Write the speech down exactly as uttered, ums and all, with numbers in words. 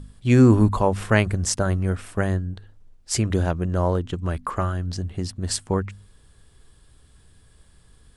You who call Frankenstein your friend seem to have a knowledge of my crimes and his misfortunes.